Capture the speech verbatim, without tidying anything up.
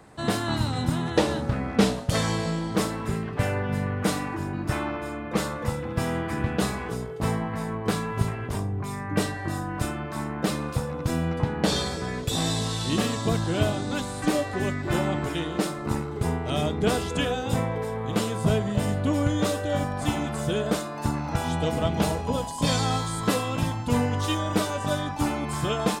Пока на стеклах капли от дождя, не завидуй этой птице, что промокла вся.